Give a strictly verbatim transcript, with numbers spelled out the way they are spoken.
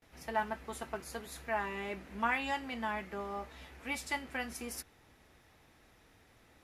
Salamat po sa pag-subscribe. Marion Minardo, Christian Francisco,